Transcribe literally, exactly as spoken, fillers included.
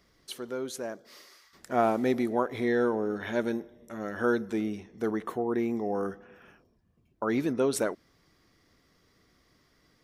For those that uh, maybe weren't here or haven't uh, heard the, the recording, or or even those that